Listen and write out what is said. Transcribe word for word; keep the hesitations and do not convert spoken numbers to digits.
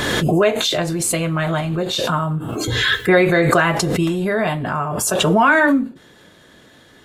Which, as we say in my language, um, very, very glad to be here, and uh, such a warm